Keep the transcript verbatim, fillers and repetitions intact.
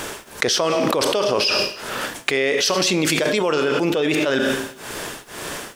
que son costosos, que son significativos desde el punto de vista del